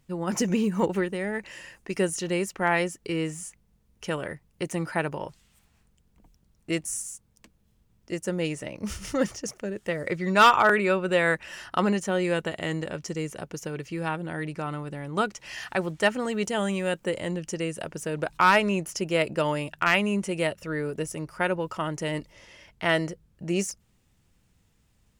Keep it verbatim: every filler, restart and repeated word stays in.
who want to be over there because today's prize is killer. It's incredible. It's it's amazing. Just put it there. If you're not already over there, I'm going to tell you at the end of today's episode. If you haven't already gone over there and looked, I will definitely be telling you at the end of today's episode, but I need to get going. I need to get through this incredible content, and these